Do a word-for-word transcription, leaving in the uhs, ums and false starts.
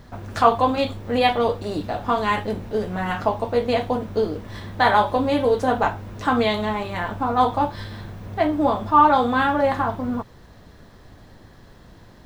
เขาก็ไม่เรียกเราอีกอะพองานอื่นๆมาเขาก็ไปเรียกคนอื่นแต่เราก็ไม่รู้จะแบบทำยังไงอะเพราะเราก็เป็นห่วงพ่อเรามากเลยค่ะคุณหมอ